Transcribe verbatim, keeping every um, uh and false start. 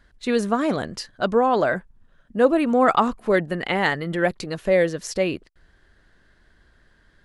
She was violent, a brawler. Nobody more awkward than Anne in directing affairs of state.